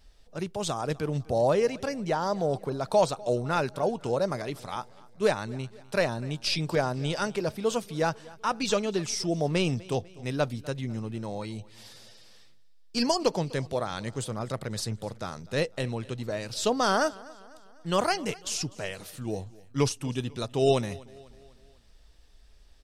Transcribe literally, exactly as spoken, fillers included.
riposare per un po' e riprendiamo quella cosa, o un altro autore magari fra due anni, tre anni, cinque anni. Anche la filosofia ha bisogno del suo momento nella vita di ognuno di noi. Il mondo contemporaneo, e questa è un'altra premessa importante, è molto diverso, ma non rende superfluo lo studio di Platone.